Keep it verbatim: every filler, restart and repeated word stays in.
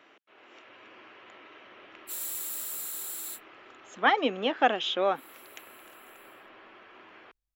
С вами мне хорошо.